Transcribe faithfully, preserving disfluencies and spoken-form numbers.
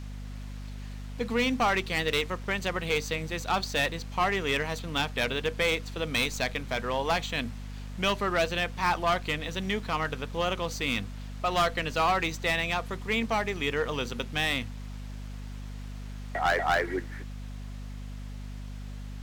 The Green Party candidate for Prince Edward Hastings is upset his party leader has been left out of the debates for the May second federal election. Milford resident Pat Larkin is a newcomer to the political scene, but Larkin is already standing up for Green Party leader Elizabeth May. I, I would